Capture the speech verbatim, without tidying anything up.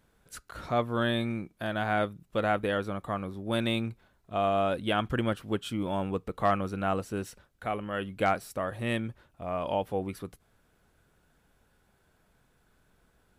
It's covering, and I have, but I have the Arizona Cardinals winning. Uh, yeah, I'm pretty much with you on with the Cardinals analysis. Kyler Murray, you got to start him uh, all four weeks with